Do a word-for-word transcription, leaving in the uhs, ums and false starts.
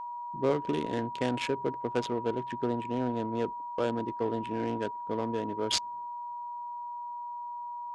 Berkeley, and Ken Shepard, Professor of Electrical Engineering and Biomedical Engineering at Columbia University.